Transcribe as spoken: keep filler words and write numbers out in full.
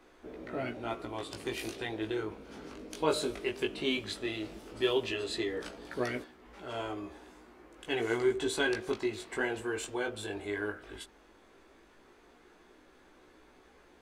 Right. Not the most efficient thing to do. Plus, it, it fatigues the bilges here. Right. Um, anyway, we've decided to put these transverse webs in here. Just